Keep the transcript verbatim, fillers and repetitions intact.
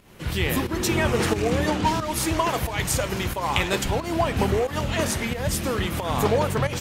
The Richie Evans Memorial R L C Modified seventy-five and the Tony White Memorial S V S thirty-five. For more information,